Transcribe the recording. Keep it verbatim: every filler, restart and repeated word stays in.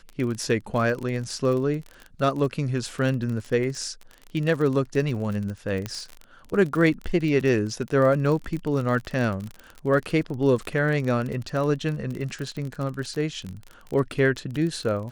he would say quietly and slowly, not looking his friend in the face. He never looked anyone in the face. What a great pity it is that there are no people in our town who are capable of carrying on intelligent and interesting conversation, or care to do so.